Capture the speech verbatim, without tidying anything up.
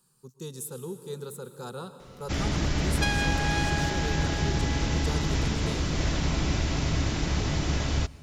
ಉತ್ತೇಜಿಸಲು ಕೇಂದ್ರ ಸರ್ಕಾರ ಪ್ರಧಾನಮಂತ್ರಿ ಸಂಶೋಧನಾ ಶಿಷ್ಯ ವೇತನ ಯೋಜನೆಯನ್ನು ಜಾರಿಗೆ ತಂದಿದೆ.